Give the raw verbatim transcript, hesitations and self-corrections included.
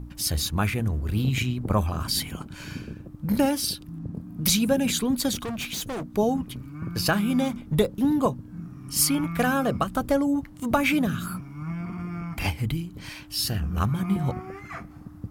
se smaženou rýží prohlásil: Dnes, dříve než slunce skončí svou pouť, zahyne de Ingo, syn krále batatelů v bažinách. Tehdy se Lamanyho